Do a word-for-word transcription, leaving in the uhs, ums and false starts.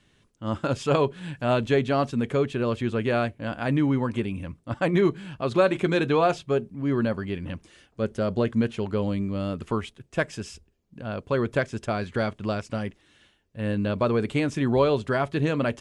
Uh, so uh, Jay Johnson, the coach at L S U, was like, yeah, I, I knew we weren't getting him. I knew I was glad he committed to us, but we were never getting him. But uh, Blake Mitchell going uh, the first Texas uh, player with Texas ties drafted last night. And, uh, by the way, the Kansas City Royals drafted him, and I